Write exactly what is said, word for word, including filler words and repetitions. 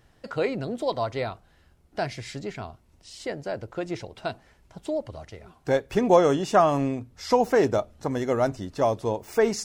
可以能做到这样，但是实际上现在的科技手段它做不到这样。对，苹果有一项收费的这么一个软体叫做 Face